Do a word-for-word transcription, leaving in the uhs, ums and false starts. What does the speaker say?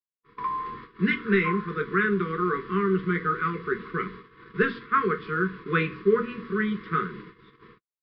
Nicknamed for the granddaughter of arms maker Alfred Krupp, this howitzer weighed forty-three tons.